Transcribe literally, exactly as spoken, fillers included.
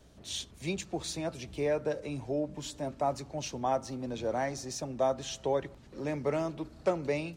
vinte por cento de queda em roubos tentados e consumados em Minas Gerais. Esse é um dado histórico. Lembrando também